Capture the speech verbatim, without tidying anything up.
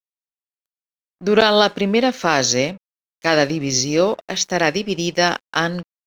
Durant la primera fase, cada divisió estarà dividida en